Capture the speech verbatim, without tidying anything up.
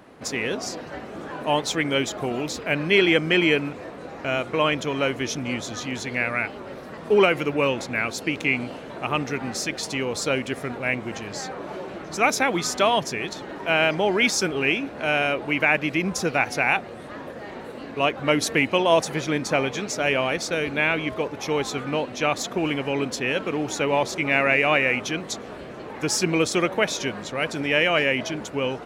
Ears answering those calls, and nearly a million uh, blind or low vision users using our app all over the world now, speaking one hundred sixty or so different languages. So that's how we started. Uh, more recently, uh, we've added into that app, like most people, artificial intelligence, A I. So now you've got the choice of not just calling a volunteer, but also asking our A I agent the similar sort of questions, right? And the A I agent will